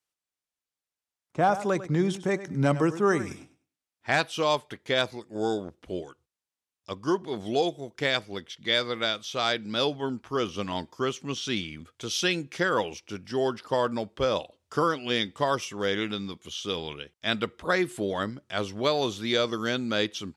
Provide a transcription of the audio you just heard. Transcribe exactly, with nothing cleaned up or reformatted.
Catholic Newspick number three. Hats off to Catholic World Report. A group of local Catholics gathered outside Melbourne Prison on Christmas Eve to sing carols to George Cardinal Pell, currently incarcerated in the facility, and to pray for him as well as the other inmates and